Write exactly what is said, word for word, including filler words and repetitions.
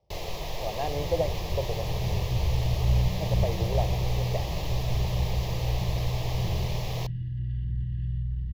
ก่อนหน้านี้ก็ยังปกติถ้าจะไปรู้อะไรที่แก่